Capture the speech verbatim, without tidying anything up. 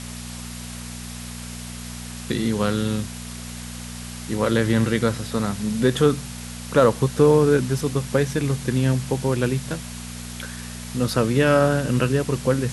Sí, igual, igual es bien rico esa zona. De hecho, claro, justo de, de esos dos países los tenía un poco en la lista. No sabía en realidad por cuál